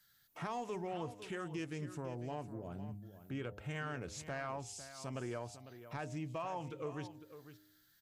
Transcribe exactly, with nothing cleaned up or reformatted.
how the role of caregiving for a loved one, be it a parent, a spouse, somebody else, has evolved over